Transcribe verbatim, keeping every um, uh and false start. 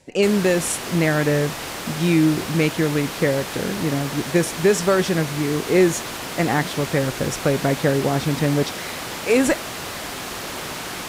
In this narrative, you make your lead character, you know, this this version of you is an actual therapist played by Kerry Washington, which is